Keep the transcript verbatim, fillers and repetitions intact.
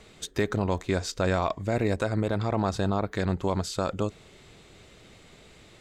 teknologiasta ja väriä tähän meidän harmaaseen arkeen on tuomassa Dot